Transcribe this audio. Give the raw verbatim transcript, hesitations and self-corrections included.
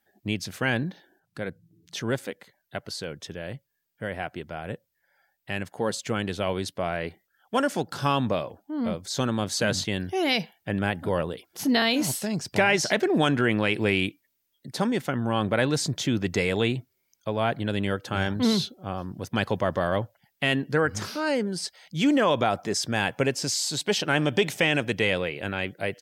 Needs a Friend. Got a terrific episode today. Very happy about it. And of course, joined as always by wonderful combo hmm. of Sona Movsesian hey. and Matt Gorley. It's nice. Oh, thanks, boss. Guys, I've been wondering lately, tell me if I'm wrong, but I listen to The Daily a lot, you know, the New York Times mm. um, with Michael Barbaro. And there are times, you know about this, Matt, but it's a suspicion. I'm a big fan of The Daily, and I, I